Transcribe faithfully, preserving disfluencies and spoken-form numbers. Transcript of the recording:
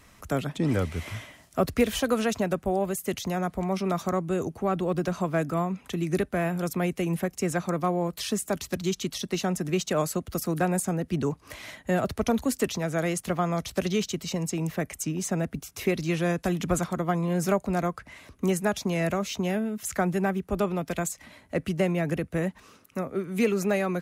Doktorze. Dzień dobry. Od pierwszego września do połowy stycznia na Pomorzu na choroby układu oddechowego, czyli grypę, rozmaite infekcje, zachorowało trzysta czterdzieści trzy tysiące dwieście osób. To są dane Sanepidu. Od początku stycznia zarejestrowano czterdzieści tysięcy infekcji. Sanepid twierdzi, że ta liczba zachorowań z roku na rok nieznacznie rośnie. W Skandynawii podobno teraz epidemia grypy. No, wielu znajomych